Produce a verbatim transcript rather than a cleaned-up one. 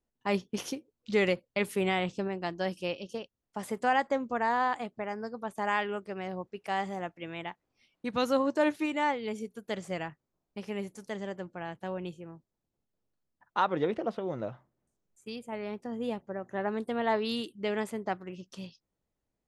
Ay, es que lloré. El final es que me encantó. Es que, es que pasé toda la temporada esperando que pasara algo que me dejó picada desde la primera. Y pasó justo al final y necesito tercera. Es que necesito tercera temporada. Está buenísimo. Ah, pero ya viste la segunda. Sí, salió en estos días, pero claramente me la vi de una sentada porque es que